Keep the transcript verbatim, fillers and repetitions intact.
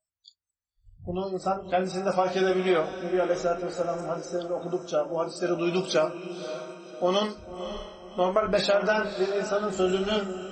Bunu insan kendisinde fark edebiliyor. Nebi Aleyhisselatü Vesselam'ın hadislerini okudukça, bu hadisleri duydukça onun normal beşerden bir insanın sözünün